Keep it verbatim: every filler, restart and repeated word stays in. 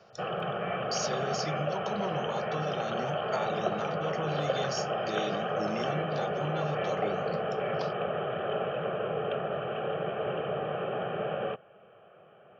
Se designó como novato del año a Leonardo Rodríguez del Unión Laguna de Torreón.